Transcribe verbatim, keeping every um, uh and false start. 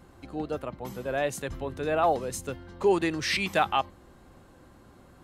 di coda tra Pontedera Est e Pontedera Ovest, code in uscita a